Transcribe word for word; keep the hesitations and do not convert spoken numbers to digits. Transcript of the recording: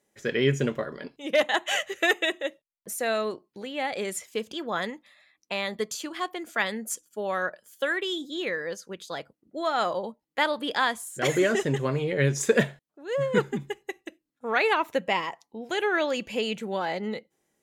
city. It's an apartment. Yeah. So Leah is fifty-one, and the two have been friends for thirty years, which, like, whoa, that'll be us. That'll be us in twenty years. Woo! Right off the bat, literally page one,